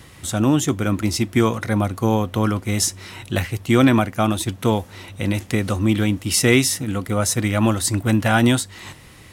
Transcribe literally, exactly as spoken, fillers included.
Anuncio, pero en principio remarcó todo lo que es la gestión, he marcado, ¿no es cierto?, en este dos mil veintiséis, lo que va a ser, digamos, los cincuenta años